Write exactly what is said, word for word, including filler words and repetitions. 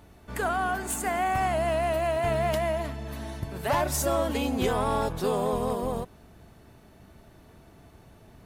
Con sé verso l'ignoto.